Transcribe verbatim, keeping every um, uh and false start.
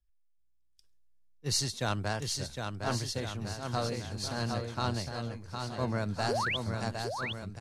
This is John Batchelor. This is John Batchelor. Conversation with colleagues and Sandra Connick, former ambassador, former ambassador.